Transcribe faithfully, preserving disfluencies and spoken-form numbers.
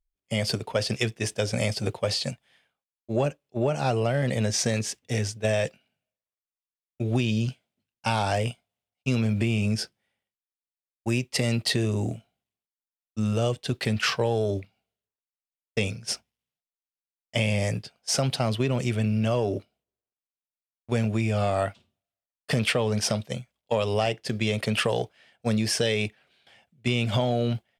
answer the question, if this doesn't answer the question. What what I learned in a sense is that we, I, human beings, we tend to love to control things. And sometimes we don't even know when we are controlling something or like to be in control. When you say being home